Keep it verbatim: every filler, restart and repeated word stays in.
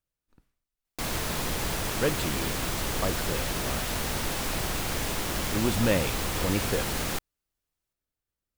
Read to you by Claire. It was May twenty-fifth.